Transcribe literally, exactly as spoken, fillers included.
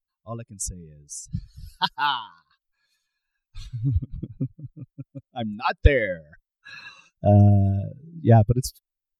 All I can say is, ha ha! I'm not there. Uh, yeah, but it's